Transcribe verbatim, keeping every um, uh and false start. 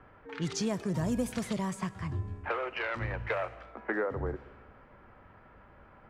一躍大ベストセラー作家に。Hello, Jeremy. I've got to figure out a way to